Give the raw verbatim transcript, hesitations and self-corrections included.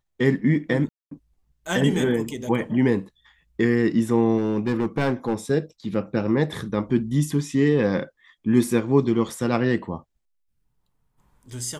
L U M Ah, lui-même, N E N. ok, Ouais, d'accord. Lumen. Et ils ont développé un concept qui va permettre d'un peu dissocier euh, le cerveau de leurs salariés, quoi. Le